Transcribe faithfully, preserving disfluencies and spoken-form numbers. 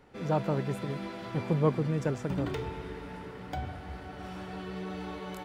जाता था किसी लिए, मैं खुद ब खुद नहीं चल सकता था।